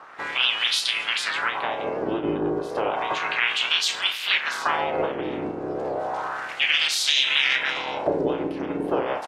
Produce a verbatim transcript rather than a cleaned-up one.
Well, Misty versus Reggae one at the start. Each encounter is roughly the same. I mean, you're gonna see me go one cannon fire.